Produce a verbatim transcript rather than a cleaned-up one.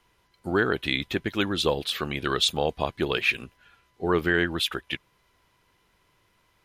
Rarity typically results from either a small population or a very restricted.